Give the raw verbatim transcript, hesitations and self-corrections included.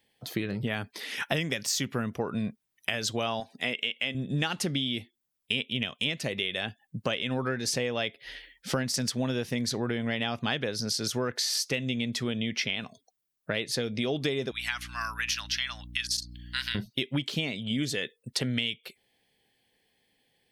feeling. Yeah, I think that's super important as well. And, and not to be, you know, anti-data, but in order to say, like, for instance, one of the things that we're doing right now with my business is we're extending into a new channel, right? So the old data that we have from our original channel is, mm-hmm. it, we can't use it to make